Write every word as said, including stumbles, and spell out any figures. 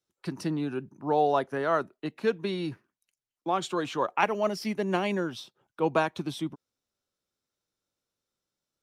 continue to roll like they are, it could be, long story short, I don't want to see the Niners go back to the Super Bowl.